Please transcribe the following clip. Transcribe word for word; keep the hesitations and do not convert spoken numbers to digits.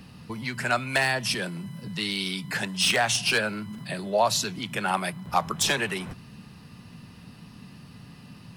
You can imagine the congestion and loss of economic opportunity